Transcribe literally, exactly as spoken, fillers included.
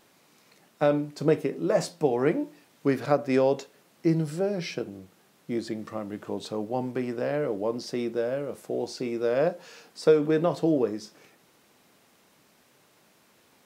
Um, to make it less boring, we've had the odd inversion using primary chords. So a one B there, a one C there, a four C there. So we're not always